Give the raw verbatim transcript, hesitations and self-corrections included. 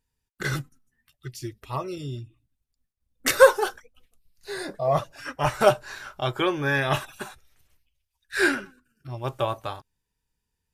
그치, 방이. 아, 아, 아, 그렇네. 아, 아, 맞다, 맞다.